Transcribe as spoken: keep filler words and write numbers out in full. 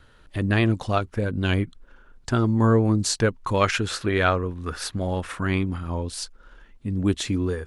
At nine o'clock that night, Tom Merwin stepped cautiously out of the small frame house in which he lived.